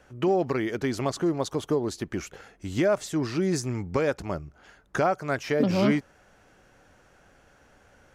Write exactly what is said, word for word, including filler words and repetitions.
Добрый, это из Москвы и Московской области пишут. Я всю жизнь Бэтмен. Как начать угу. жить?